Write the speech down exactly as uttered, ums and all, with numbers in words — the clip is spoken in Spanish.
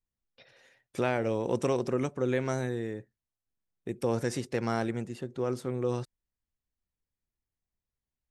Claro, otro, otro de los problemas de, de todo este sistema alimenticio actual son los